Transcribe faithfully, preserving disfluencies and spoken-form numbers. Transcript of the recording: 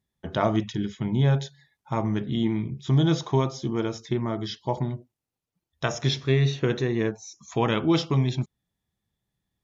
David telefoniert, haben mit ihm zumindest kurz über das Thema gesprochen. Das Gespräch hört ihr jetzt vor der ursprünglichen